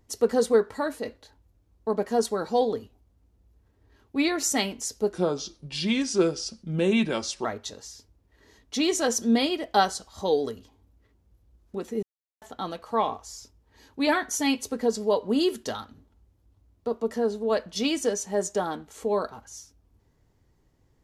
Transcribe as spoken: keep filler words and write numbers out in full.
It's because we're perfect or because we're holy. We are saints because Jesus made us righteous. Jesus made us holy with his death on the cross. We aren't saints because of what we've done, but because of what Jesus has done for us.